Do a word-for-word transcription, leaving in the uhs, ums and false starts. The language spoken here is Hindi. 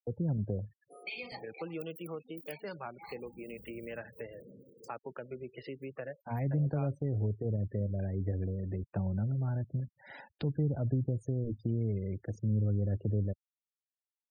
होती हम पे? बिल्कुल यूनिटी होती। कैसे हम भारत के लोग यूनिटी में रहते हैं? आपको कभी भी किसी भी तरह आए दिन तो वैसे होते रहते हैं लड़ाई झगड़े, देखता हूँ ना मैं भारत में। तो फिर अभी जैसे ये कश्मीर वगैरह के लिए